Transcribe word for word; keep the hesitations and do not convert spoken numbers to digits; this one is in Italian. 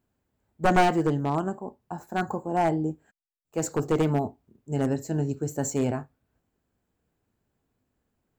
da Mario del Monaco a Franco Corelli, che ascolteremo nella versione di questa sera.